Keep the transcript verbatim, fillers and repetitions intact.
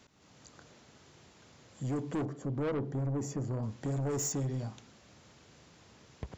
ютуб тюдоры первый сезон первая серия